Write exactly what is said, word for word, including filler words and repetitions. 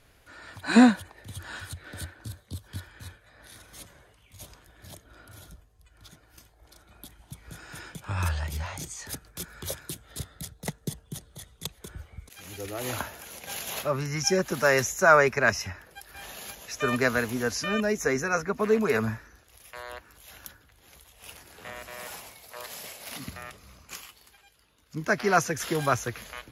Ale jajce. O, widzicie? Tutaj jest w całej krasie szturmgewehr widoczny. No i co? I zaraz go podejmujemy. No taki lasek z kiełbasek.